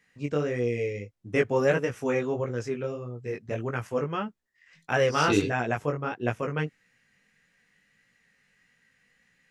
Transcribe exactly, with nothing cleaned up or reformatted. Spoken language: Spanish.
poquito de, de poder de fuego, por decirlo de, de alguna forma. Además, Sí. la, la forma, la forma en